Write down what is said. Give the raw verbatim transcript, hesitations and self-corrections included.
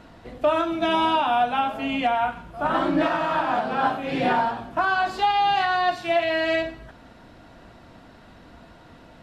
Fanga lafiya, fanga lafiya, hashe hashe.